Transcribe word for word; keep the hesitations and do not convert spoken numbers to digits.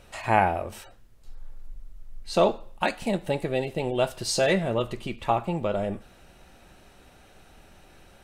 have. So I can't think of anything left to say. I love to keep talking, but I'm